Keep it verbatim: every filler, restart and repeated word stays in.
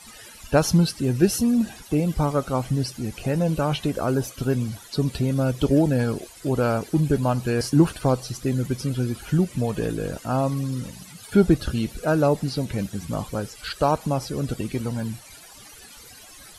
Das müsst ihr wissen, den Paragraph müsst ihr kennen, da steht alles drin zum Thema Drohne oder unbemannte Luftfahrtsysteme bzw. Flugmodelle, ähm, für Betrieb, Erlaubnis und Kenntnisnachweis, Startmasse und Regelungen.